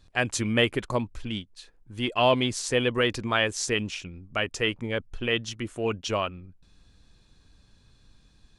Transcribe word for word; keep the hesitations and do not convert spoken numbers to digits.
And to make it complete, the army celebrated my ascension by taking a pledge before John.